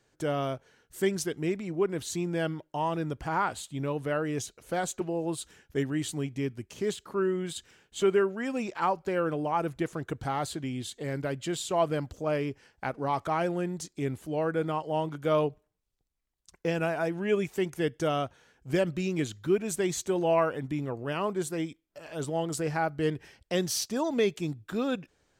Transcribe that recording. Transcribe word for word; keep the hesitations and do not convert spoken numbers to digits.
uh, things that maybe you wouldn't have seen them on in the past, you know, various festivals. They recently did the Kiss Cruise. So they're really out there in a lot of different capacities. And I just saw them play at Rock Island in Florida not long ago. And I, I really think that uh, them being as good as they still are and being around as they, as long as they have been, and still making good